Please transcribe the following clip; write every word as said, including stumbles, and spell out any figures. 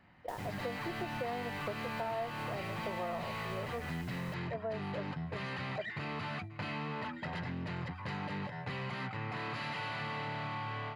Yeah, and thank you for sharing this book with us and with the world. It was, it was, it was, it was